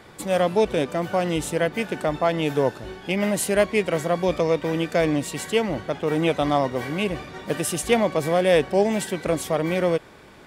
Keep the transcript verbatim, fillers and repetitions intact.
Работы компании Serapit и компании Doka. Именно Serapit разработал эту уникальную систему, которой нет аналогов в мире. Эта система позволяет полностью трансформировать